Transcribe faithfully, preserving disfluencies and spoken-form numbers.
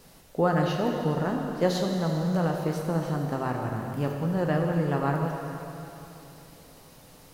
Quan això ocorre, ja som damunt de la festa de Santa Bàrbara i a punt de treure-li la barba.